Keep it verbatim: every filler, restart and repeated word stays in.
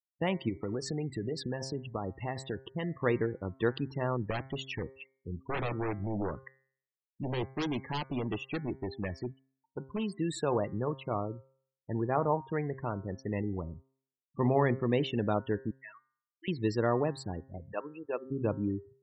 Thank you for listening to this message by Pastor Ken Prater of Durkeetown Baptist Church in Port Edward, New York. You may freely copy and distribute this message, but please do so at no charge and without altering the contents in any way. For more information about Durkeetown, please visit our website at w w w